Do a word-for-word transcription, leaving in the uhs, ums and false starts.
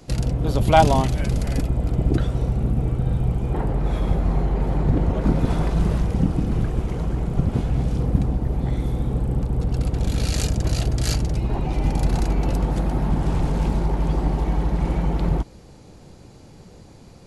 There's a flat line.